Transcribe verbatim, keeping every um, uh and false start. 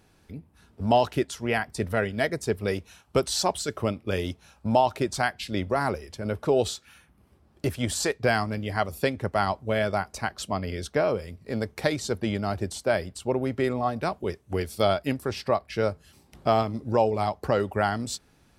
The markets reacted very negatively, but subsequently markets actually rallied. And of course, if you sit down and you have a think about where that tax money is going, in the case of the United States, what are we being lined up with? With uh, infrastructure um, rollout programs.